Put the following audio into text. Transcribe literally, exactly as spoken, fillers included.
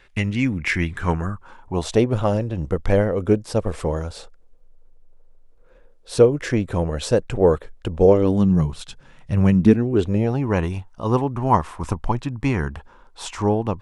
And you, Tree Comber, will stay behind and prepare a good supper for us." So Tree Comber set to work to boil and roast, and when dinner was nearly ready, a little dwarf with a pointed beard strolled up